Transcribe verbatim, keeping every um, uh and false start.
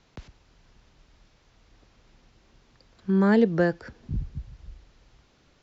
мальбэк